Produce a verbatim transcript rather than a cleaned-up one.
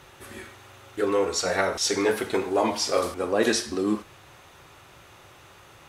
for you. You'll notice I have significant lumps of the lightest blue